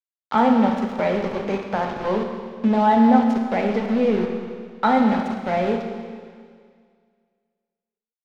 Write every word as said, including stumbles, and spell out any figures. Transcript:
I'm not afraid of a big bad wolf. No, I'm not afraid of you. I'm not afraid.